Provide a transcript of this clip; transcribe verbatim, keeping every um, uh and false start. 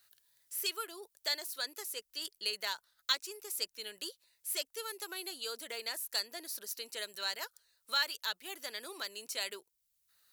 శివుడు తన స్వంత శక్తి లేదా అచింత్య శక్తి నుండి శక్తివంతమైన యోధుడైన స్కందను సృష్టించడం ద్వారా వారి అభ్యర్థనను మన్నించాడు.